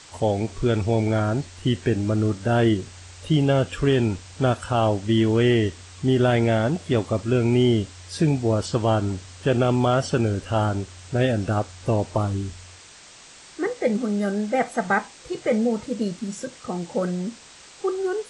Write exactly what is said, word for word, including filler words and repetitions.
ของเพื่อนร่วมงานที่เป็นมนุษย์ได้ที่หน้าเทรนด์หน้าข่าว วี โอ เอ มีรายงานเกี่ยวกับเรื่องนี้ซึ่งบัวสวรรค์จะนำมาเสนอทานในอันดับต่อไปมันเป็นหุ่นยนต์แบบฉบับที่เป็นหมู่ที่ดีที่สุดของคนหุ่นยนต์